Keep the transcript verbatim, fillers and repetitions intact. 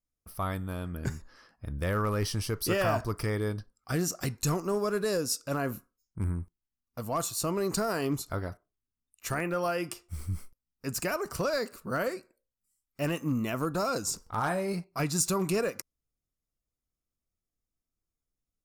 find them, and, and their relationships are yeah. complicated. I just, I don't know what it is. And I've, mm-hmm. I've watched it so many times. Okay. Trying to like, it's got to click, right? And it never does. I, I just don't get it.